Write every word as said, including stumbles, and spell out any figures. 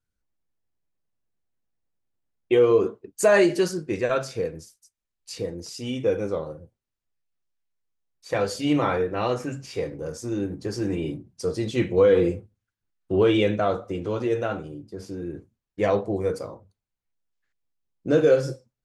有在就是比较浅浅溪的那种小溪嘛，然后是浅的是，就是你走进去不会不会淹到，顶多淹到你就是腰部那种。那个是